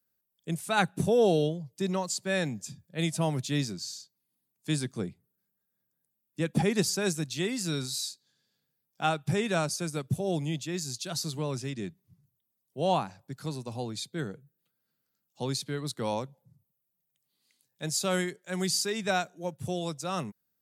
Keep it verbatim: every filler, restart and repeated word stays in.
In fact, Paul did not spend any time with Jesus physically. Yet Peter says that Jesus, uh, Peter says that Paul knew Jesus just as well as he did. Why? Because of the Holy Spirit. Holy Spirit was God. And so, and we see that what Paul had done.